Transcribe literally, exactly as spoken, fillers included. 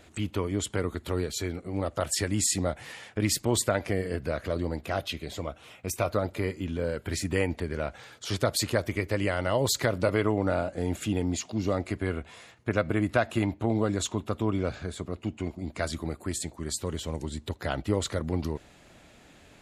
Vito, io spero che trovi una parzialissima risposta anche da Claudio Mencacci, che insomma è stato anche il presidente della Società Psichiatrica Italiana. Oscar da Verona, e infine mi scuso anche per, per la brevità che impongo agli ascoltatori, soprattutto in casi come questi in cui le storie sono così toccanti. Oscar, buongiorno.